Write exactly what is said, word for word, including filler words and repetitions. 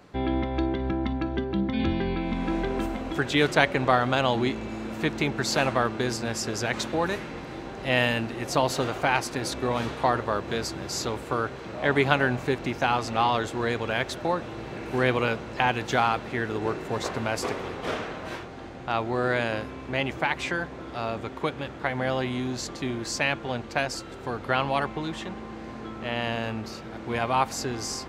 For Geotech Environmental, we fifteen percent of our business is exported, and it's also the fastest growing part of our business. So for every one hundred fifty thousand dollars we're able to export, we're able to add a job here to the workforce domestically. Uh, we're a manufacturer of equipment primarily used to sample and test for groundwater pollution, and we have offices